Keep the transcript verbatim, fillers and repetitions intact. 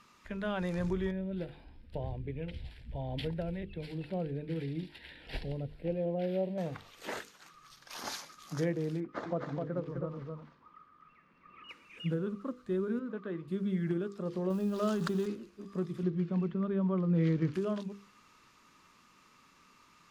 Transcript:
കണ്ട ആനേനെ പുലിനൊന്നുമല്ല, പാമ്പിനാണ്. പാമ്പുണ്ടാകാൻ ഏറ്റവും കൂടുതൽ സാധ്യത എൻ്റെ ഇവിടെ ഈ ഉണക്കലകളായ കാരണം ഇതിൻ്റെ ഇടയിൽ പത്ത് പത്തിടത്താണ്. എന്തായാലും ഒരു പ്രത്യേക ഒരു ഇതട്ടെ. എനിക്ക് വീഡിയോയിൽ എത്രത്തോളം നിങ്ങളെ ഇതിൽ പ്രതിഫലിപ്പിക്കാൻ പറ്റുമെന്ന് അറിയാൻ പാടില്ല. നേരിട്ട് കാണുമ്പോൾ